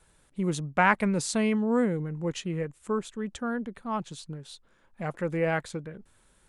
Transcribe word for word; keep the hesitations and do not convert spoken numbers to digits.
He was back in the same room in which he had first returned to consciousness after the accident.